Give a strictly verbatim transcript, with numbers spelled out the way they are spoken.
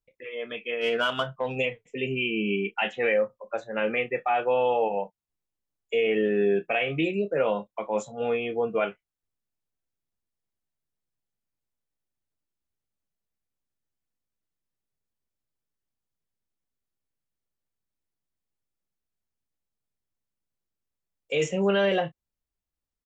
Eh, me quedé nada más con Netflix y H B O. Ocasionalmente pago el Prime Video, pero para cosas muy puntuales. Esa es una de las